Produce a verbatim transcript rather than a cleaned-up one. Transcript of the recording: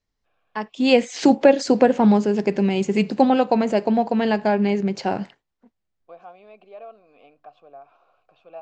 Aquí es súper, súper famoso eso que tú me dices. ¿Y tú cómo lo comes? ¿Cómo comen la carne desmechada? Pues a mí me criaron en cazuela, cazuela